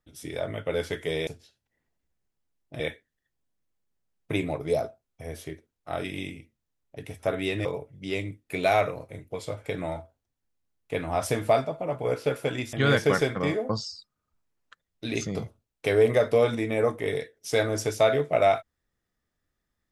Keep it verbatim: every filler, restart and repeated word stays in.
Sí, a mí me parece que es eh, primordial. Es decir, hay, hay que estar bien, bien claro en cosas que, no, que nos hacen falta para poder ser felices. En Yo de ese acuerdo. sentido, Os- sí. listo. Que venga todo el dinero que sea necesario para